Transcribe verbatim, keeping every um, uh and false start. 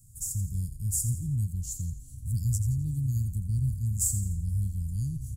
صده اسرائیل نوشته و از حمله مرگبار انصارالله یمن